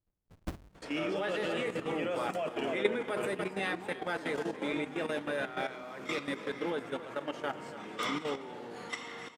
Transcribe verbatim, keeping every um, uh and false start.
И у вас же есть группа? Или мы подсоединяемся к вашей группе, или делаем отдельный подроздел, потому что, ну,